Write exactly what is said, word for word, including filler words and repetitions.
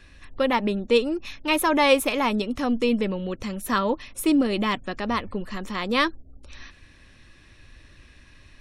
Quốc Đạt bình tĩnh, ngay sau đây sẽ là những thông tin về mùng một tháng sáu. Xin mời Đạt và các bạn cùng khám phá nhé!